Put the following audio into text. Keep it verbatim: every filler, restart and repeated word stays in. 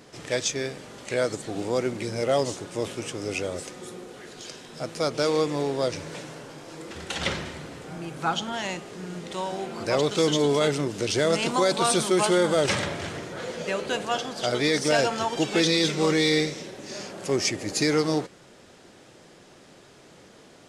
Така че трябва да поговорим генерално какво случва в държавата. А това дело е много важно. Ми важно е то... Делото е много важно. В държавата, което важно, се случва важно. е важно. Делото е важно, защото а вие гледате, много купени избори, фалшифицирано